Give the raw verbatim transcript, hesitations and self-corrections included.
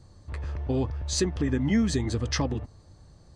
or simply the musings of a troubled